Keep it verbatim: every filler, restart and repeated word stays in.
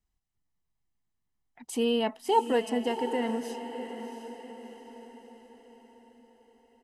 Sí, ap- sí, aprovecha ya que tenemos.